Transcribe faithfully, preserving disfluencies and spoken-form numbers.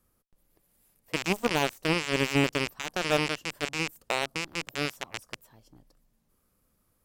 Für diese Leistung wurde sie mit dem Vaterländischen Verdienstorden und Bronze ausgezeichnet.